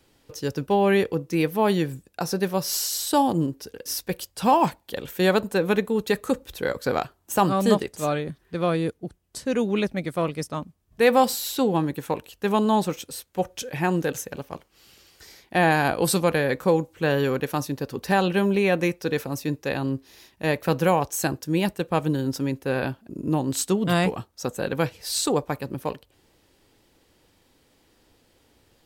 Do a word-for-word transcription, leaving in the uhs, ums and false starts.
till Göteborg och det var ju, alltså det var sånt spektakel. För jag vet inte, var det Gothia Cup tror jag också va? Samtidigt. Ja, var det ju. Det var ju otroligt mycket folk i stan. Det var så mycket folk. Det var någon sorts sporthändelse i alla fall. Eh, och så var det Coldplay och det fanns ju inte ett hotellrum ledigt och det fanns ju inte en eh, kvadratcentimeter på Avenyn som inte någon stod Nej. på. Så att säga. Det var så packat med folk.